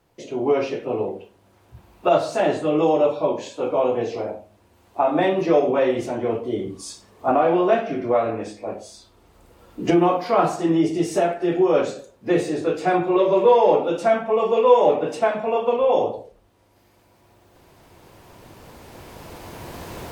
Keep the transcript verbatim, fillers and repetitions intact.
is to worship the Lord. Thus says the Lord of hosts, the God of Israel, amend your ways and your deeds, and I will let you dwell in this place. Do not trust in these deceptive words. This is the temple of the Lord, the temple of the Lord, the temple of the Lord.